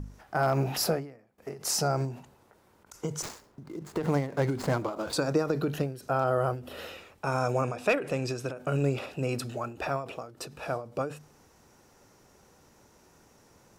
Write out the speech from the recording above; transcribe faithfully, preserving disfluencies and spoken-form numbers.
Um, so yeah, it's um, it's it's definitely a good soundbar though. So the other good things are um, uh, one of my favourite things is that it only needs one power plug to power both